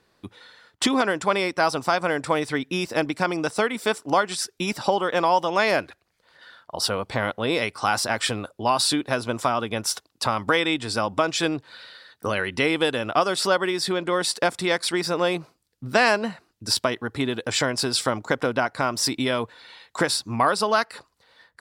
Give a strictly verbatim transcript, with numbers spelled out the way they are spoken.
two hundred twenty-eight thousand five hundred twenty-three E T H and becoming the thirty-fifth largest E T H holder in all the land. Also, apparently, a class action lawsuit has been filed against Tom Brady, Gisele Bündchen, Larry David, and other celebrities who endorsed F T X recently. Then, despite repeated assurances from Crypto dot com C E O Chris Marszalek,